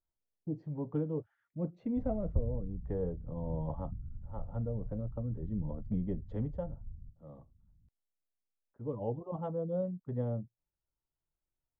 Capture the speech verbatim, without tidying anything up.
그치, 뭐, 그래도, 뭐, 취미 삼아서 이렇게, 어, 하, 하- 한다고 생각하면 되지, 뭐. 이게 재밌잖아. 어, 그걸 업으로 하면은 그냥